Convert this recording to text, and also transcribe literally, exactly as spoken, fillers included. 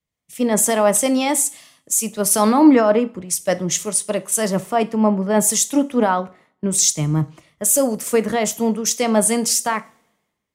financeira ao S N S, a situação não melhora e por isso pede um esforço para que seja feita uma mudança estrutural no sistema. A saúde foi de resto um dos temas em destaque